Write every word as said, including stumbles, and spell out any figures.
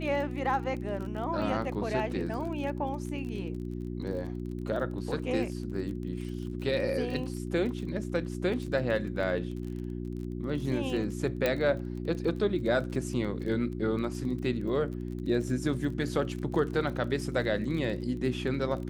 ia virar vegano, não ah, ia ter coragem, certeza. Não ia conseguir. É, cara, com Porque... certeza isso daí, bichos. Porque é, é distante, né? Você tá distante da realidade. Imagina, você, você pega... Eu, eu tô ligado que, assim, eu, eu, eu nasci no interior e às vezes eu vi o pessoal, tipo, cortando a cabeça da galinha e deixando ela